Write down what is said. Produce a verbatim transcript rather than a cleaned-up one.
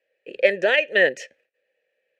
indictment